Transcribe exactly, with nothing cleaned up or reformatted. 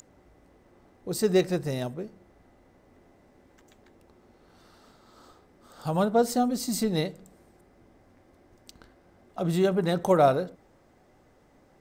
उसे देख लेते हैं। यहाँ पे हमारे पास यहाँ पे सीसी ने अभी जो यहाँ पे नया कोड आ रहा है